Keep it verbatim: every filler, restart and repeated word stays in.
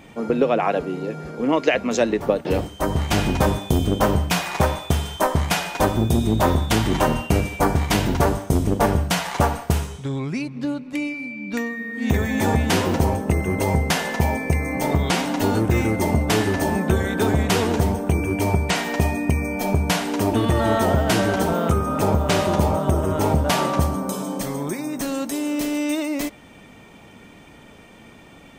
باللغة العربية، ومن هون طلعت مجلة برا.